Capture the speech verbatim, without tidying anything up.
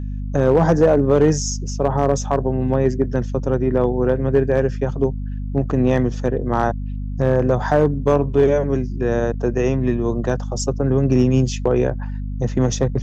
آه، واحد زي الفاريز الصراحة راس حربة مميز جدا الفترة دي، لو ريال مدريد عرف ياخده ممكن يعمل فارق معاه. آه، لو حابب برضه يعمل آه، تدعيم للوينجات، خاصة الوينج اليمين شوية آه، في مشاكل